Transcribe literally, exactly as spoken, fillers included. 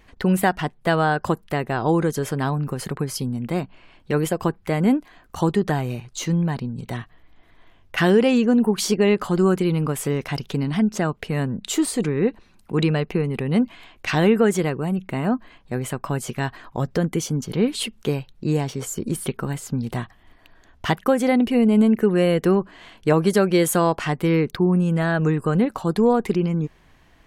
동사 받다와 걷다가 어우러져서 나온 것으로 볼 수 있는데 여기서 걷다는 거두다의 준말입니다. 가을에 익은 곡식을 거두어드리는 것을 가리키는 한자어 표현 추수를 우리말 표현으로는 가을거지라고 하니까요. 여기서 거지가 어떤 뜻인지를 쉽게 이해하실 수 있을 것 같습니다. 밭거지라는 표현에는 그 외에도 여기저기에서 받을 돈이나 물건을 거두어 드리는